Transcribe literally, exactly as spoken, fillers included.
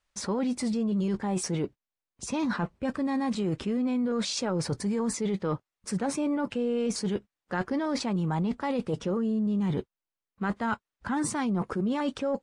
創立時に入会する。せんはっぴゃくななじゅうきゅうねん同志社を卒業すると、津田線の経営する学農社に招かれて教員になる。また、関西の組合協